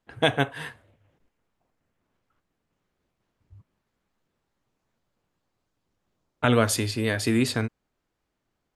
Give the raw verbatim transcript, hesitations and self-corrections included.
Algo así, sí, así dicen.